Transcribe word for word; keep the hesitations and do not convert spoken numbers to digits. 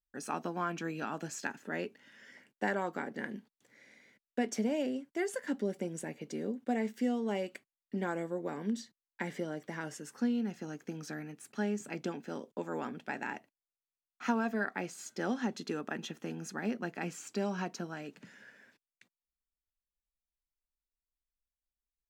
all the laundry, all the stuff, right? That all got done. But today, there's a couple of things I could do, but I feel like not overwhelmed. I feel like the house is clean. I feel like things are in its place. I don't feel overwhelmed by that. However, I still had to do a bunch of things, right? Like I still had to like